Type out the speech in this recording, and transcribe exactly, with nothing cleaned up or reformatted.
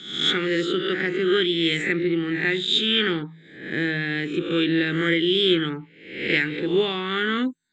diciamo delle sottocategorie sempre di Montalcino, eh, tipo il Morellino, che è anche buono,